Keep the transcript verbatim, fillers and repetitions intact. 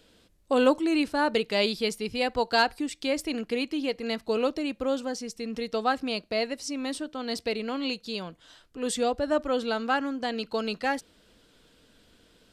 Ολόκληρη η φάμπρικα είχε στηθεί από κάποιους και στην Κρήτη για την ευκολότερη πρόσβαση στην τριτοβάθμια εκπαίδευση μέσω των εσπερινών λυκείων. Πλουσιόπαιδα προσλαμβάνονταν εικονικά